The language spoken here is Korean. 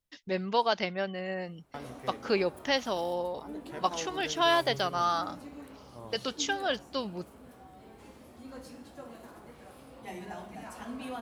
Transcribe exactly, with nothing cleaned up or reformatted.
멤버가 되면은 아니 막 그 그 옆에서 아니 막 춤을 개파워를 춰야 하고 되잖아. 어. 근데 또 춤을 또 못,